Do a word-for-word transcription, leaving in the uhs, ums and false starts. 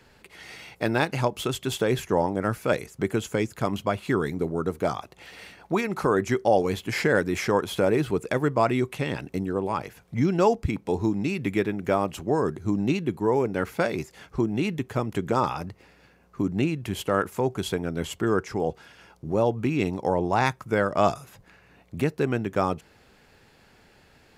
And that helps us to stay strong in our faith, because faith comes by hearing the Word of God. We encourage you always to share these short studies with everybody you can in your life. You know people who need to get in God's Word, who need to grow in their faith, who need to come to God, who need to start focusing on their spiritual well-being or lack thereof. Get them into God's